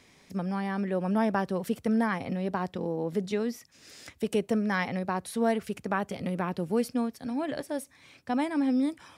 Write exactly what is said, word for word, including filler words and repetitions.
ممنوع يعملوا ممنوع يبعتوا، فيك تمنعي انه يبعتوا فيديوز، فيك تمنعي انه يبعتوا صور، وفيك تبعتي انه يبعتوا فويس نوتس. انه هول القصص كمان مهمين.